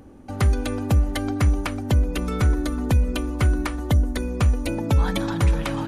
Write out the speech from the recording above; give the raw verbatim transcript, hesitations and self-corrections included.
one hundred